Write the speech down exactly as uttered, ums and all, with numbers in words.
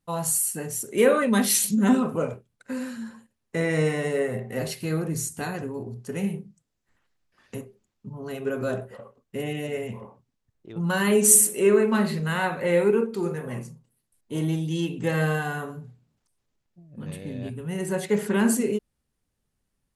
Nossa, eu imaginava, é, acho que é Eurostar, o, o trem, não lembro agora, é, Eu, mas eu imaginava, é Eurotunnel mesmo. Ele liga, onde que ele é, liga mesmo? Acho que é França